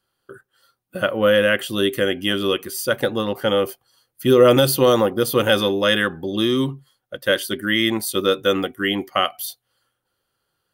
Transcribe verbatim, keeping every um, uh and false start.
That way it actually kind of gives it like a second little kind of feel around this one. Like this one has a lighter blue attached to the green, so that then the green pops